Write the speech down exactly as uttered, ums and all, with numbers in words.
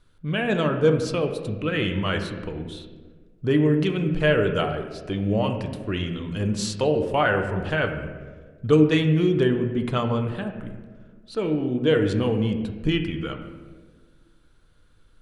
Men are themselves to blame, I suppose. They were given paradise, they wanted freedom, and stole fire from heaven, though they knew they would become unhappy, so there is no need to pity them.